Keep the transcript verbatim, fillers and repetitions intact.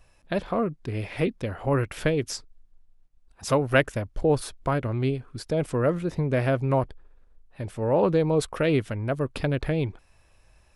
At heart, they hate their horrid fates, and so wreak their poor spite on me, who stand for everything they have not, and for all they most crave and never can attain.